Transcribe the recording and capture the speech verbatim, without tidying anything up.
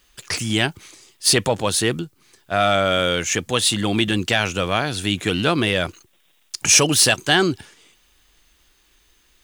clients. C'est pas possible. Euh, je sais pas s'ils l'ont mis d'une cage de verre, ce véhicule-là, mais euh, chose certaine,